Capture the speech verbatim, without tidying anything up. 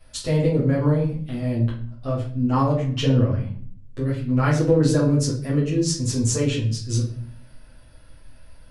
understanding of memory and of knowledge generally. The recognizable resemblance of images and sensations is